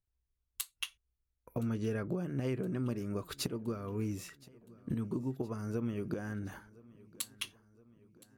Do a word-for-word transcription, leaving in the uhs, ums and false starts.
Omugyera gwa Nile ni muraingwa kukira ogwa Lwizi nigwo gurikubanza omu Uganda.